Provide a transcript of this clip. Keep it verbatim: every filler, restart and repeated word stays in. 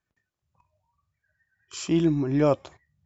фильм лед